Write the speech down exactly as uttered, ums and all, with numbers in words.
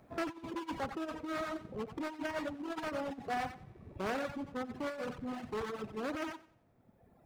sesenta pesos, estrella los noventa, todos son todos juntos,